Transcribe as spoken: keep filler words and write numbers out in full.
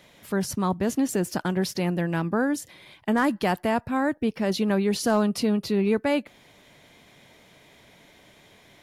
for small businesses to understand their numbers. And I get that part because, you know, you're so in tune to your bake.